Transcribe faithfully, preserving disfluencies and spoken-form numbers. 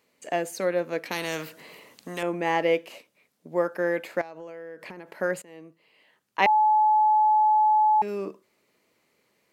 as sort of a kind of nomadic worker, traveler kind of person, I